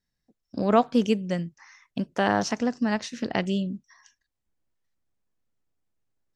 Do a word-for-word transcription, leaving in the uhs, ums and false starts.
وراقي جدا. انت شكلك مالكش في القديم.